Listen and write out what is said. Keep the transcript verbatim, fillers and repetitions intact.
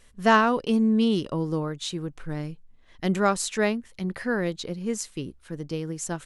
"Thou in me, O Lord," she would pray, and draw strength and courage at his feet for the daily suffering.